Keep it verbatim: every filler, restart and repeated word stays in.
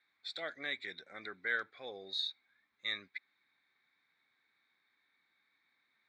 Stark naked under bare poles in